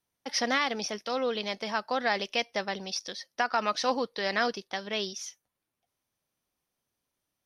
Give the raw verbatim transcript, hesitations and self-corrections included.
Selleks on äärmiselt oluline teha korralik ettevalmistus, tagamaks ohutu ja nauditav reis.